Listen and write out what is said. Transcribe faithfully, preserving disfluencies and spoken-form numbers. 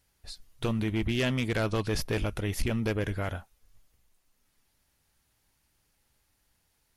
donde vivía emigrado desde la traición de Vergara.